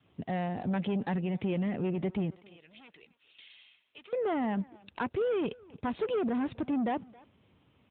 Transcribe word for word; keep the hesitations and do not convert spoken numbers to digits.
මගෙන් අරගෙන තියෙන විවිධ තීරණ හේතුවෙන්. ඉතින් අපි පසුගිය බ්‍රහස්පතින්දා